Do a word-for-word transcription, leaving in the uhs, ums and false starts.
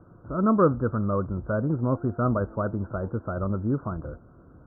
a number of different modes and settings, mostly found by swiping side to side on the viewfinder.